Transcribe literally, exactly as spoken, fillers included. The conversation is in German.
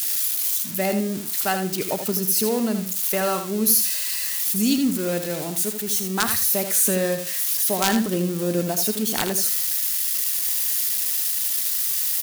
wenn quasi die Opposition in Belarus siegen würde und wirklich einen Machtwechsel voranbringen würde und das wirklich alles